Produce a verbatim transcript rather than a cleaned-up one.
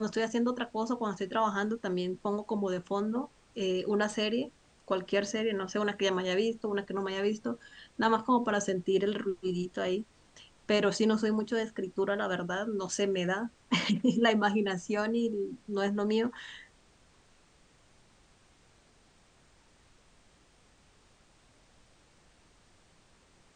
estoy haciendo otra cosa, cuando estoy trabajando, también pongo como de fondo eh, una serie, cualquier serie, no sé, una que ya me haya visto, una que no me haya visto, nada más como para sentir el ruidito ahí. Pero sí no soy mucho de escritura, la verdad, no se me da la imaginación y no es lo mío.